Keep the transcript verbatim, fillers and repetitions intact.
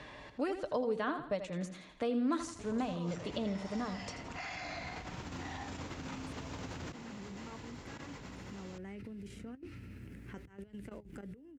With or without bedrooms, they must remain at the inn for the night. Nawalay kondisyon, hatagan ka og kadunggan.